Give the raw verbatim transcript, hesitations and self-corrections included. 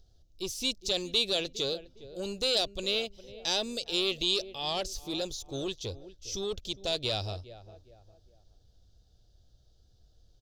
इसी चंडीगढ़ च उं'दे अपने M A D arts film school च शूट कीता गेआ हा।